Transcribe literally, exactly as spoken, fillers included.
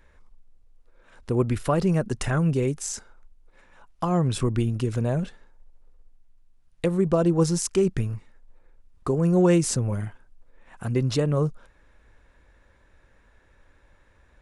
There would be fighting at the town gates. Arms were being given out. Everybody was escaping, going away somewhere, and in general,